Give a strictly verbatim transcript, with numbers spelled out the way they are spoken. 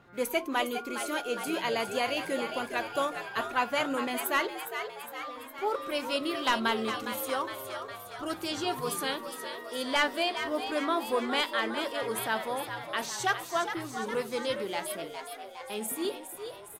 de cette malnutrition est due à la diarrhée que nous contractons à travers nos mains sales. Pour prévenir la malnutrition, protégez vos seins et lavez proprement vos mains à l'eau et au savon à chaque fois que vous revenez de la selle. Ainsi,